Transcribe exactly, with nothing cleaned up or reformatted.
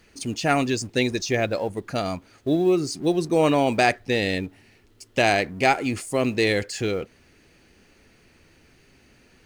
some challenges and things that you had to overcome. What was what was going on back then that got you from there to